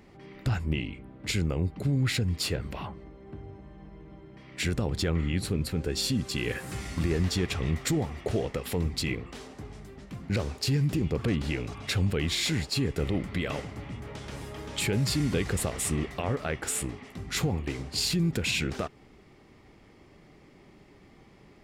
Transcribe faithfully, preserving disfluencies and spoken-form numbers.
但你只能孤身前往，直到将一寸寸的细节连接成壮阔的风景，让坚定的背影成为世界的路标。全新雷克萨斯 R X 创领新的时代。